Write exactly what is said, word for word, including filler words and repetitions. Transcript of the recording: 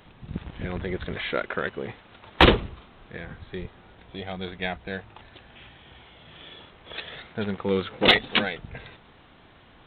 I don't think it's going to shut correctly. Yeah, see, see how there's a gap there? Doesn't close quite right.